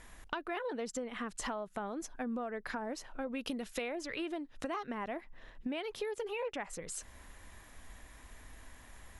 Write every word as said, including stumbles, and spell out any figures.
Our grandmothers didn't have telephones, or motor cars, or weekend affairs, or even, for that matter, manicures and hairdressers.